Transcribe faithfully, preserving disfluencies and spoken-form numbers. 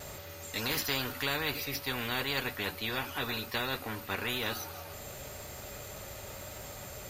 En este enclave existe un área recreativa habilitada con parrillas.